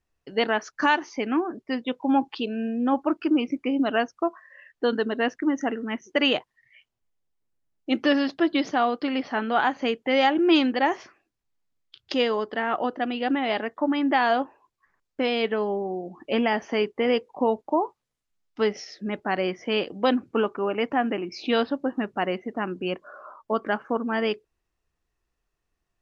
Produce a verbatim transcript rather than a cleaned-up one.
de rascarse, ¿no? Entonces yo como que no, porque me dicen que si me rasco, donde me rasque me sale una estría. Entonces pues yo estaba utilizando aceite de almendras que otra, otra amiga me había recomendado, pero el aceite de coco pues me parece, bueno, por lo que huele tan delicioso, pues me parece también otra forma de